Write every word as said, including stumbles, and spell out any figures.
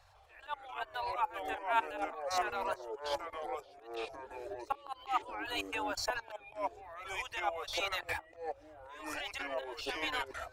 اعلموا أن الله تعالى أرسل رسوله صلى الله عليه وسلم بالهدى ودين الحق يخرج الناس من